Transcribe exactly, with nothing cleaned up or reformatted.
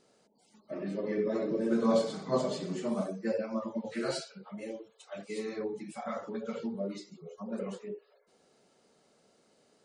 También es lo que hay que ponerle todas esas cosas, ilusión, valentía, llámalo como quieras, pero también hay que utilizar argumentos futbolísticos, ¿no? De los que